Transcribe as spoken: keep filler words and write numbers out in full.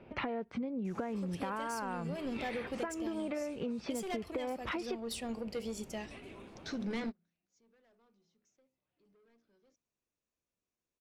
다이어트는 육아입니다. 쌍둥이를 임신했을 때 팔십 tout de même